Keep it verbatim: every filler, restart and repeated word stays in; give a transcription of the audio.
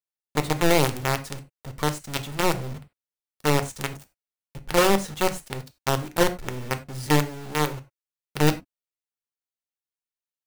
Vegetarian matter opposed to vegetarian. For instance, the poem suggested by the opening of the Zulu war.